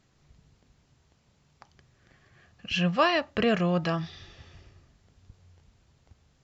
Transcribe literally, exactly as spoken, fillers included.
живая природа